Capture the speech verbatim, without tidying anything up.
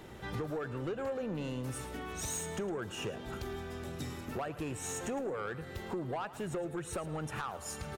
The word literally means stewardship, like a steward who watches over someone's house.